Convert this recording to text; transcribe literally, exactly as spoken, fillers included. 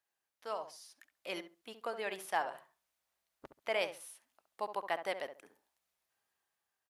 dos. El Pico de Orizaba. tres. Popocatépetl.